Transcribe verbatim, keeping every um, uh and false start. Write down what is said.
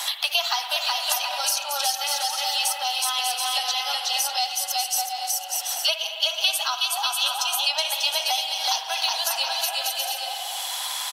ठीक है, hyper hyper equals to हो जाता है रूट ई स्क्वायर लग जाएगा जी स्क्वायर। लेकिन लेकिन आप एक चीज given given like hyper टेन्यूज given given